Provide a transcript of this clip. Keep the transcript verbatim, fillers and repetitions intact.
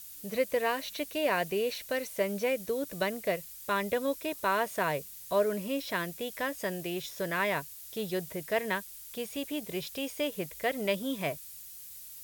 धृतराष्ट्र के आदेश पर संजय दूत बनकर पांडवों के पास आए, और उन्हें शांति का संदेश सुनाया, कि युद्ध करना, किसी भी दृष्टि से हितकर नहीं है।